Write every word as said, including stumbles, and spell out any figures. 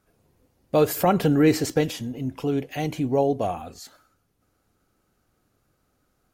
Both front and rear suspension include anti-roll bars.